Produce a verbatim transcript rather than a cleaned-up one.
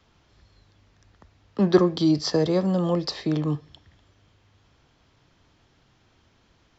другие царевны мультфильм